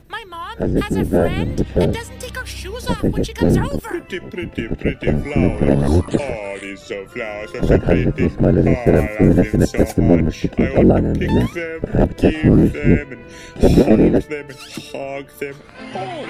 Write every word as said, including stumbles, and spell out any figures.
My mom has a friend that doesn't take her shoes off when she comes over. Pretty, pretty, pretty flowers. Oh, these so flowers are so pretty. Oh, I love them so much. I want to pick them, and give them, and hold them, and hug them. Oh,